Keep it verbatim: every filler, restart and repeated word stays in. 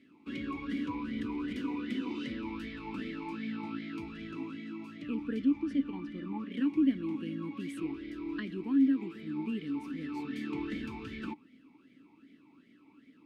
El proyecto se transformó rápidamente en noticia, ayudando a difundir el esfuerzo.